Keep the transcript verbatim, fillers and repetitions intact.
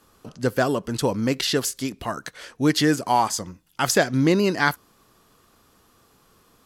develop into a makeshift skate park, which is awesome. I've sat many an after